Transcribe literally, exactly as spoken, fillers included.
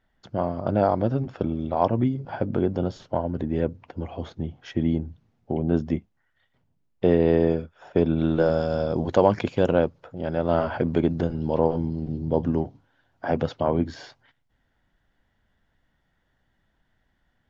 اسمع، انا عامه في العربي بحب جدا اسمع عمرو دياب، تامر حسني، شيرين والناس دي. إيه في ال آه، وطبعا كيكي الراب، يعني انا احب جدا مروان بابلو، احب اسمع ويجز.